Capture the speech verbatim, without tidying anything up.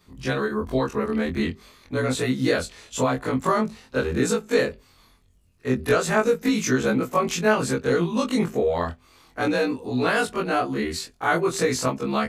generate reports, whatever it may be. And they're going to say yes. So I confirmed that it is a fit. It does have the features and the functionalities that they're looking for. And then last but not least, I would say something like